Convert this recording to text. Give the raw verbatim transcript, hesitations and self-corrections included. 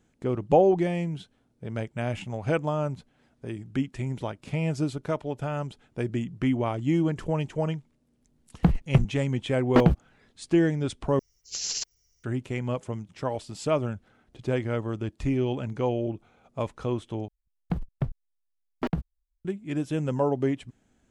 go to bowl games. They make national headlines. They beat teams like Kansas a couple of times. They beat B Y U in twenty twenty. And Jamie Chadwell steering this program after he came up from Charleston Southern to take over the teal and gold of Coastal. It is in the Myrtle Beach